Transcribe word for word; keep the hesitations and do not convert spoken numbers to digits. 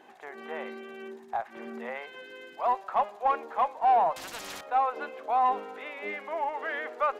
after day after day. Well, come one, come all to the two thousand twelve B-Movie Festival.